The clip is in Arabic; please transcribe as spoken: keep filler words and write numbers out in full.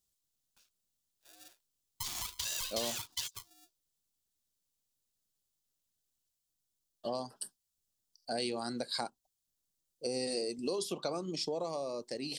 اه. اه. ايوه عندك حق. آه، الاقصر كمان مشوارها تاريخي.